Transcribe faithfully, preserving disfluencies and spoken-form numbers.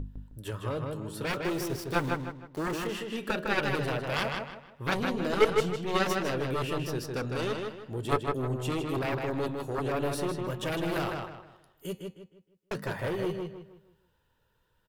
जहां दूसरा कोई सिस्टम कोशिश भी करता रह जाता, वहीं नए जीपीएस नेविगेशन सिस्टम ने मुझे ऊंचे इलाकों में खो जाने से बचा लिया। एक है ये